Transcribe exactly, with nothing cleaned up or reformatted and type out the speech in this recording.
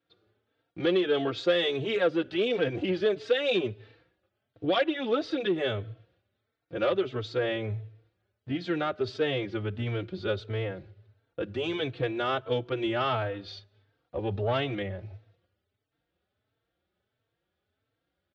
Many of them were saying, he has a demon, he's insane. Why do you listen to him? And others were saying, these are not the sayings of a demon-possessed man. A demon cannot open the eyes of a blind man.